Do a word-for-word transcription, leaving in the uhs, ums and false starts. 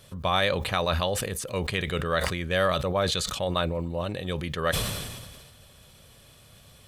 by Ocala Health, it's okay to go directly there. Otherwise, just call nine one one and you'll be direct.